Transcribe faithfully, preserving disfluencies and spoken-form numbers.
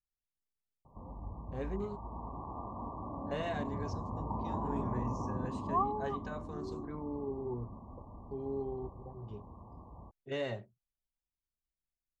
É, bem- é, a ligação ficou um pouquinho ruim, mas eu acho que a gente, a gente tava falando sobre o, o Wong. É,